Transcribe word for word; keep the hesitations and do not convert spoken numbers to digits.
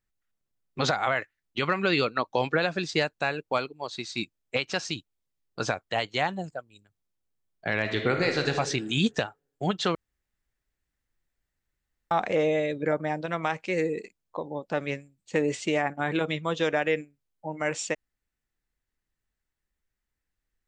O sea, a ver, yo por ejemplo digo, no, compra la felicidad tal cual como si, sí, hecha así. O sea, te allana el camino. ¿Verdad? Yo creo que eso te facilita mucho. No, eh, bromeando nomás que, como también se decía, no es lo mismo llorar en un Mercedes